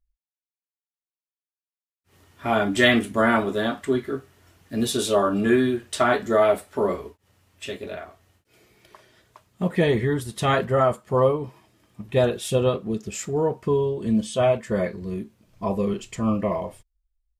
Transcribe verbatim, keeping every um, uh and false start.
Hi, I'm James Brown with Amp Tweaker, and this is our new Tight Drive Pro. Check it out. Okay, here's the Tight Drive Pro. I've got it set up with the swirl pull in the sidetrack loop, although it's turned off.